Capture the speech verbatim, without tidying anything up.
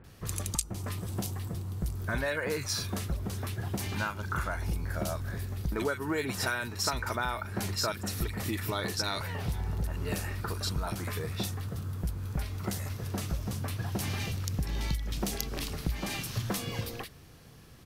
And there it is, another cracking carp. The weather really turned, the sun come out, and decided to flick a few floaters out, and yeah, caught some lovely fish. Brilliant.